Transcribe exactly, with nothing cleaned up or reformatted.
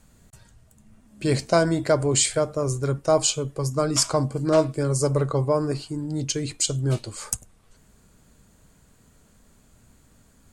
Piechtami kawał świata zdreptawszy, poznali skąpy nadmiar zabrakowanych im niczyich przedmiotów.